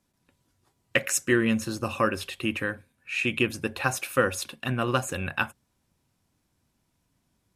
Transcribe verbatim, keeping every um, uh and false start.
Experience is the hardest teacher. She gives the test first and the lesson after.